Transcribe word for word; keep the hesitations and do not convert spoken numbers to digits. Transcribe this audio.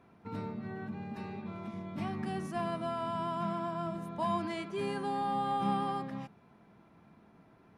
Я казала в понеділок.